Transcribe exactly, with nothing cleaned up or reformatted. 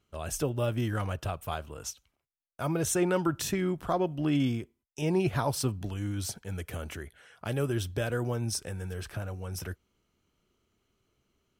Well, I still love you. You're on my top five list. I'm going to say number two, probably any House of Blues in the country. I know there's better ones, and then there's kind of ones that are